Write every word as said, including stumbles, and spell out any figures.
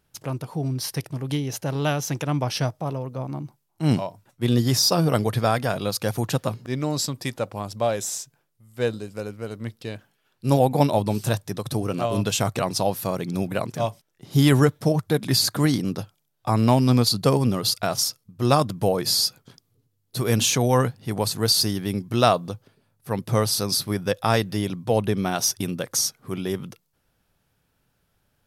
transplantationsteknologi istället. Sen kan han bara köpa alla organen. Mm. Ja. Vill ni gissa hur han går tillväga eller ska jag fortsätta? Det är någon som tittar på hans bajs väldigt, väldigt, väldigt mycket. Någon av de trettio doktorerna ja. undersöker hans avföring noggrant. Ja. He reportedly screened anonymous donors as blood boys to ensure he was receiving blood from persons with the ideal body mass index who lived